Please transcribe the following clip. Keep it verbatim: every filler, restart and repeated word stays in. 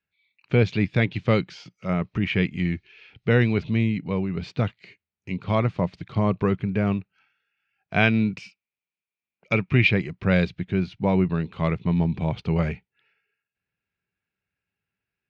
Firstly, thank you, folks. I uh, appreciate you bearing with me while we were stuck in Cardiff after the car had broken down. And I'd appreciate your prayers, because while we were in Cardiff, my mum passed away.